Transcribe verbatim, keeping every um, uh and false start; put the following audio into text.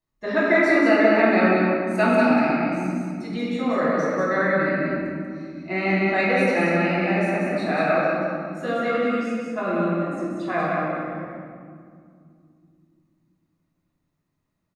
The hookup tunes I've been having to open sometimes to do chores or gardening. And by this time, I had a second child, so they would use spelling units with child helper.